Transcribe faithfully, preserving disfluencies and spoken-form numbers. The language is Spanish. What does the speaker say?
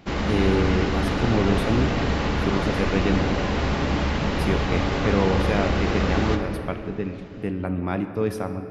Eh, hace como dos años fuimos a hacer relleno, ¿sí o qué? Pero, o sea, que teníamos las partes del, del animal y todo, estábamos